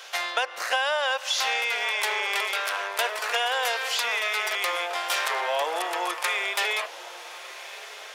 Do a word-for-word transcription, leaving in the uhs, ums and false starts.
ما تخافش ما تخافش توعودي لي